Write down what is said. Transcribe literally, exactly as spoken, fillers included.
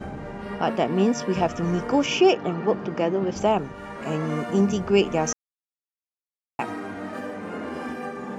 But that means we have to negotiate and work together with them and integrate their